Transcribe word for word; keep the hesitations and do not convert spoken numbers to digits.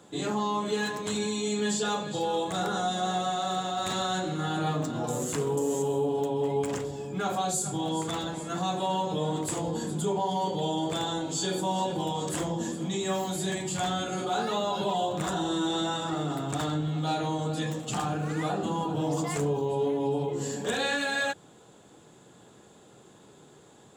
یهویانی شب و من نرم با تو، نفس با من، هوا با تو، دعا با من، شفا با تو، نیاز کربلا با من، برات کربلا با تو.